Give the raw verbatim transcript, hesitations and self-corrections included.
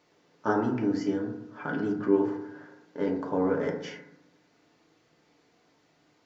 Army Museum, Hartley Grove and Coral Edge